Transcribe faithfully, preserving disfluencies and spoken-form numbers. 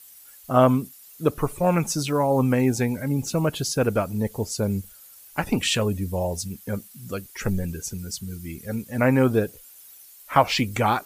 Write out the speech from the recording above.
Um, the performances are all amazing. I mean, so much is said about Nicholson. I think Shelley Duvall's uh, like tremendous in this movie, and and I know that how she got